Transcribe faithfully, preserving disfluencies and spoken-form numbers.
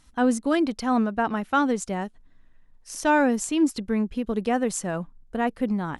I was going to tell him about my father's death. Sorrow seems to bring people together so, but I could not.